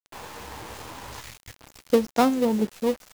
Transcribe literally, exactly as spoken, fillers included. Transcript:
Султан Лобачев.